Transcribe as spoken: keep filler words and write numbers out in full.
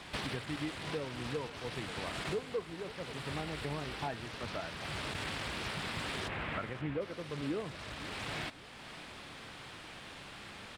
i que sigui del millor possible. D'un dels millors caps de setmana que mai hagis passat. Perquè és millor que tot el millor.